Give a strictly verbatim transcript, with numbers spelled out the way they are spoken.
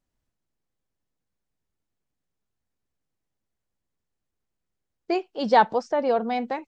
Sí, y ya posteriormente